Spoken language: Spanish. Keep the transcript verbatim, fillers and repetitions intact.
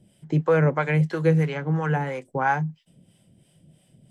tipo de ropa crees tú que sería como la adecuada?